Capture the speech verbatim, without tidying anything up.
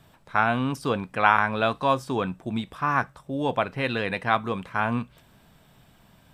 ทั้งส่วนกลางแล้วก็ส่วนภูมิภาคทั่วประเทศเลยนะครับรวมทั้ง